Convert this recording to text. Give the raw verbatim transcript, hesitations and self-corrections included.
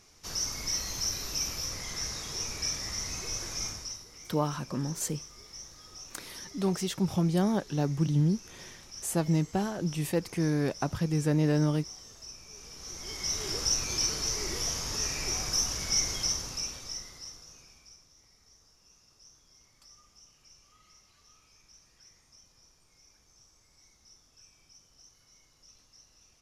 A commencé. Donc si je comprends bien, la boulimie, ça venait pas du fait que après des années d'anorexie,